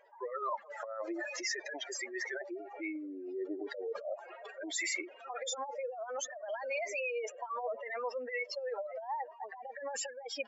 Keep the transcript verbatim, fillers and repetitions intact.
Bueno, no, fa vint-i-set anys que estic visquent aquí i he vingut a votar. Sí, sí. Porque somos ciudadanos catalanes y estamos, tenemos un derecho de votar. Encara que no serveixi